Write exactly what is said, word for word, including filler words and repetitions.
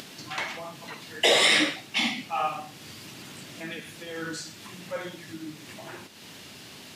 one public church. Um, and if there's anybody who